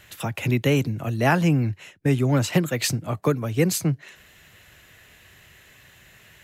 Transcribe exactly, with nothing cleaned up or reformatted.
fra Kandidaten og Lærlingen med Jonas Henriksen og Gunvor Jensen.